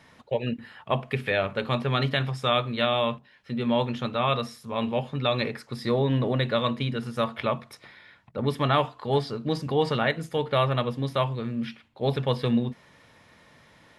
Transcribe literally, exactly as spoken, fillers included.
Kommen abgefährt. Da konnte man nicht einfach sagen, ja, sind wir morgen schon da? Das waren wochenlange Exkursionen ohne Garantie, dass es auch klappt. Da muss man auch groß, muss ein großer Leidensdruck da sein, aber es muss auch eine große Portion Mut.